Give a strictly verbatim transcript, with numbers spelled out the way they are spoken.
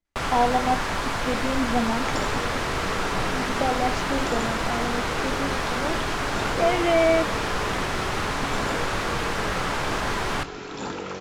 Ağlamak istediğim zaman, güzelleştiği zaman ağlamak istediğim zaman. Evet.